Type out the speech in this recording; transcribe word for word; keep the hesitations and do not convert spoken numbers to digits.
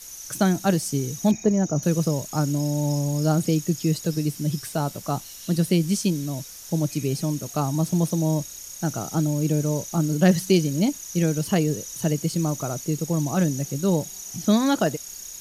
くさんあるし、本当になんかそれこそ、あのー、男性育休取得率の低さとか、女性自身のモチベーションとか、まあ、そもそもなんかあのいろいろあのライフステージにねいろいろ左右されてしまうからっていうところもあるんだけど、その中で